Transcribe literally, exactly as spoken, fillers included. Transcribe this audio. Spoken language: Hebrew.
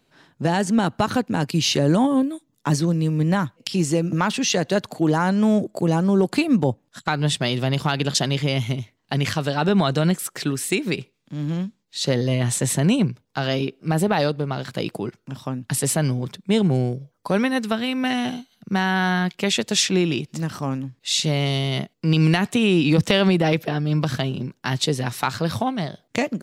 ואז מהפחד מהכישלון, אז הוא נמנע, כי זה משהו שאת יודעת, כולנו, כולנו לוקים בו. חד משמעית, ואני יכולה להגיד לך שאני אני חברה במועדון אקסקלוסיבי mm-hmm. של הססנים. הרי מה זה בעיות במערכת העיכול? נכון. הססנות, מרמור, כל מיני דברים מהקשת השלילית. נכון. שנמנעתי יותר מדי פעמים בחיים, עד שזה הפך לחומר. כן,